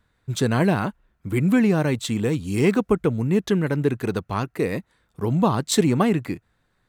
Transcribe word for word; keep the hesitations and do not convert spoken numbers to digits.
கொஞ்ச நாளா விண்வெளி ஆராய்ச்சியில ஏகப்பட்ட முன்னேற்றம் நடந்திருக்கிறத பார்க்க ரொம்ப ஆச்சரியமா இருக்கு.